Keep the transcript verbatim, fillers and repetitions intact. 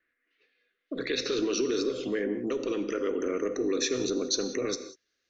Aquestes mesures de foment no poden preveure repoblacions amb exemplars